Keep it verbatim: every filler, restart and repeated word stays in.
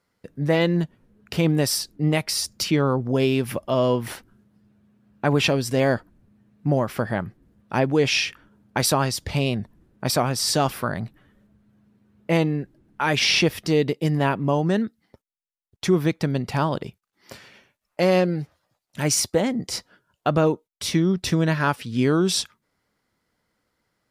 then came this next tier wave of, I wish I was there more for him. I wish I saw his pain. I saw his suffering. And I shifted in that moment to a victim mentality. And I spent about two, two and a half years